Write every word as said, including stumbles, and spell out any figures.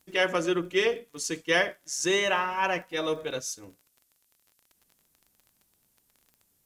Você quer fazer o quê? Você quer zerar aquela operação.